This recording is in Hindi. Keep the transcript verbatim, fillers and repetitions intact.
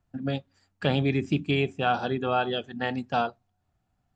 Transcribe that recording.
में कहीं भी ऋषिकेश या हरिद्वार या फिर नैनीताल?